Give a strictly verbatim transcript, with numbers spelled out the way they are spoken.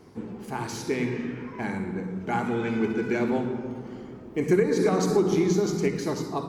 fasting and battling with the devil. In today's gospel, Jesus takes us up